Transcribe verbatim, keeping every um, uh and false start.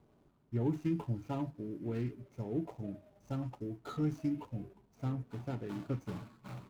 疣形孔珊瑚为轴孔珊瑚科星孔珊瑚下的一个种。